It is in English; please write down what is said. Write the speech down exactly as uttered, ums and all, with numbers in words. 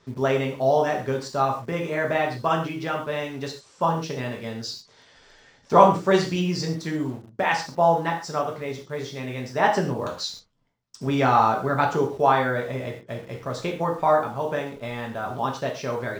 blading, all that good stuff. Big airbags, bungee jumping, just fun shenanigans. Throwing frisbees into basketball nets and other crazy, crazy shenanigans. That's in the works. We, uh, we're about to acquire a, a, a, a pro skateboard part, I'm hoping, and uh, launch that show very